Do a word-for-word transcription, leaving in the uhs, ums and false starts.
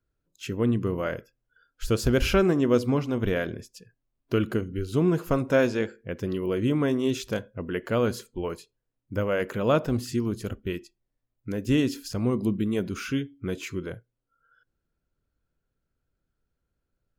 чего не бывает, что совершенно невозможно в реальности. Только в безумных фантазиях это неуловимое нечто облекалось в плоть, давая крылатым силу терпеть, надеясь в самой глубине души на чудо.